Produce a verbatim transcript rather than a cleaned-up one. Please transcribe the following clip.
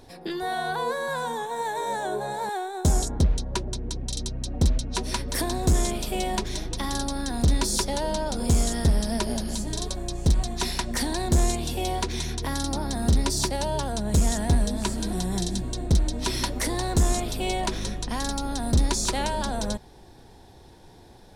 No. Come right here, I wanna show ya. Come right here, I wanna show ya. Come right here, I wanna show.